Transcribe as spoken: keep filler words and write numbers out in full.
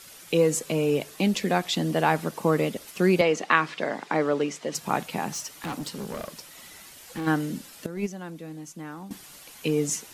is a introduction that I've recorded three days after I released this podcast out into the world. Um, the reason I'm doing this now is